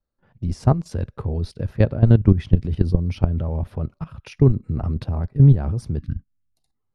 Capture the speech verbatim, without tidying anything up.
Die Sunset Coast erfährt eine durchschnittliche Sonnenscheindauer von acht Stunden am Tag im Jahresmittel.